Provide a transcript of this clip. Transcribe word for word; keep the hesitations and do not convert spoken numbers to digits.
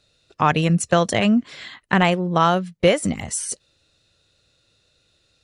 audience building, and I love business.